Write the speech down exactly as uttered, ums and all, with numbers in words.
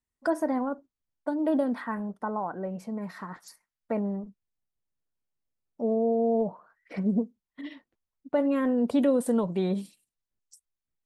ก็แสดงว่าต้องได้เดินทางตลอดเลยใช่ไหมคะเป็นโอ้เป็นงานที่ดูสนุกดี